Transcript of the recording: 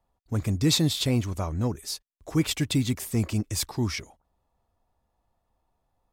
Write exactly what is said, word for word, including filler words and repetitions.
When conditions change without notice, quick strategic thinking is crucial.